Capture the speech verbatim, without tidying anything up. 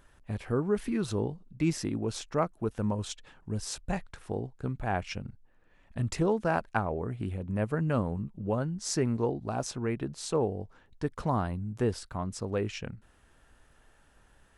At her refusal, Disi was struck with the most respectful compassion. Until that hour he had never known one single lacerated soul decline this consolation.